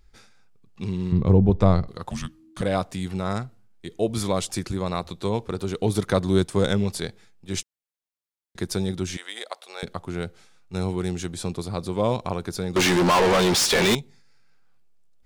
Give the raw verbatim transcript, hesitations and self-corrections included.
mm, robota akože kreatívna je obzvlášť citlivá na toto, pretože ozrkadľuje tvoje emócie. Kdežto keď sa niekto živí, a to ne, akože nehovorím, že by som to zhadzoval, ale keď sa niekto živí malovaním steny,